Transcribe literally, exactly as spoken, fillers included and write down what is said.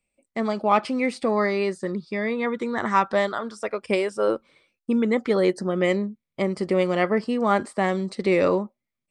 and like watching your stories and hearing everything that happened, I'm just like, okay, so he manipulates women into doing whatever he wants them to do.